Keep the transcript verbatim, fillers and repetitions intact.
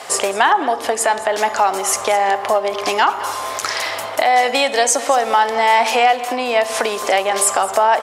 slimet mot for eksempel mekaniske påvirkninger. Videre så får man helt nye flytegenskaper